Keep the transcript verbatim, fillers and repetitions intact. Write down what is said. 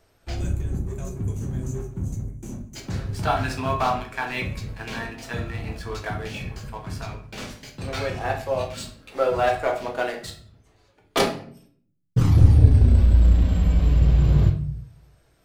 Starting as a mobile mechanic and then turning it into a garage for myself. I'm going Air Force, Royal Aircraft Mechanics.